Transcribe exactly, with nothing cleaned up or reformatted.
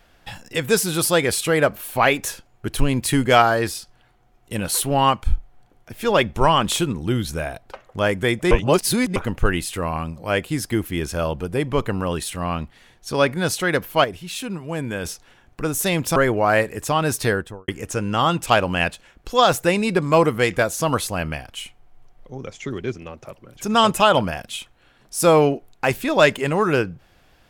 if this is just like a straight up fight between two guys in a swamp, I feel like Braun shouldn't lose that. Like they they book him pretty strong. Like he's goofy as hell, but they book him really strong. So like in a straight up fight, he shouldn't win this. But at the same time, Bray Wyatt, it's on his territory. It's a non-title match. Plus, they need to motivate that SummerSlam match. Oh, that's true. It is a non-title match. It's a non-title match. So I feel like in order to